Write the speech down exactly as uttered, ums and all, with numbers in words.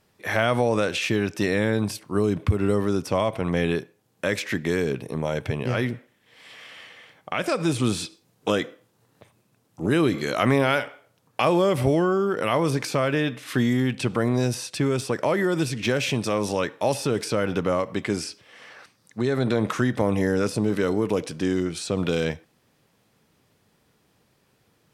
have all that shit at the end really put it over the top and made it extra good, in my opinion. Yeah. I I thought this was like really good. I mean, I I love horror, and I was excited for you to bring this to us. Like all your other suggestions, I was like also excited about, because we haven't done Creep on here. That's a movie I would like to do someday.